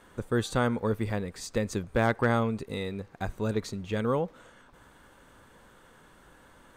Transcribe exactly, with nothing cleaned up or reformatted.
the first time, or if you had an extensive background in athletics in general.